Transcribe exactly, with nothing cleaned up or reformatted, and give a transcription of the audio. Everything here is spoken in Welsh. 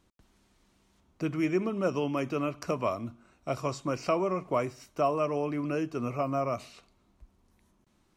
Dydw i ddim yn meddwl mai dyna'r cyfan, achos mae llawer o'r gwaith dal ar ôl i'w wneud yn y rhan arall.